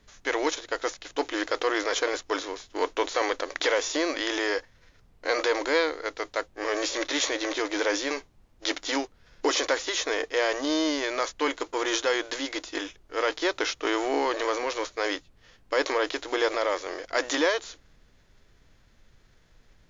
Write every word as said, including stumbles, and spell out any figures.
в первую очередь как раз-таки в топливе, которое изначально использовалось. Вот тот самый там керосин или эн дэ эм гэ, это так несимметричный диметилгидрозин, гептил, очень токсичные, и они настолько повреждают двигатель ракеты, что его невозможно восстановить. Поэтому ракеты были одноразовыми. Отделяются